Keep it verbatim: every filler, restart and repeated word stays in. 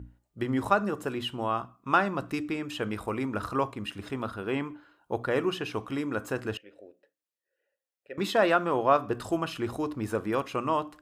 במיוחד נרצה לשמוע מהם הטיפים שהם יכולים לחלוק עם שליחים אחרים או כאלו ששוקלים לצאת לשליחות. כמי שהיה מעורב בתחום השליחות מזוויות שונות,